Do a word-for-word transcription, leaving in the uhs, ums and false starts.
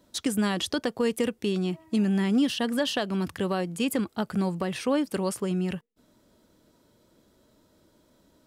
Знают, что такое терпение. Именно они шаг за шагом открывают детям окно в большой взрослый мир.